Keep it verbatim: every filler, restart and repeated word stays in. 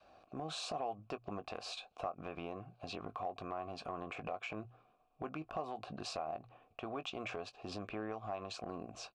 The most subtle diplomatist, thought Vivian, as he recalled to mind his own introduction, would be puzzled to decide to which interest His Imperial Highness leans.